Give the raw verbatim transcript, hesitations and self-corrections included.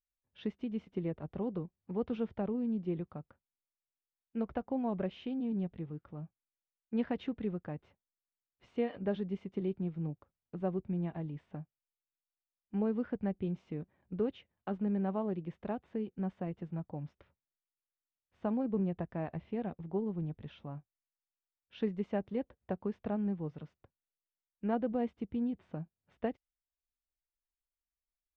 шестидесяти лет от роду, вот уже вторую неделю как. Но к такому обращению не привыкла. Не хочу привыкать. Все, даже десятилетний внук, зовут меня Алиса. Мой выход на пенсию дочь ознаменовала регистрацией на сайте знакомств. Самой бы мне такая афера в голову не пришла. шестьдесят лет – такой странный возраст. Надо бы остепениться, стать